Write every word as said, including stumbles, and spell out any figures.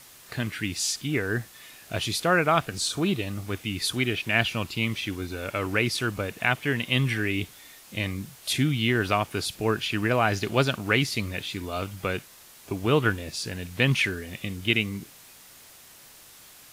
country skier. Uh, she started off in Sweden with the Swedish national team. She was a, a racer, but after an injury and two years off the sport, she realized it wasn't racing that she loved, but the wilderness and adventure and, and getting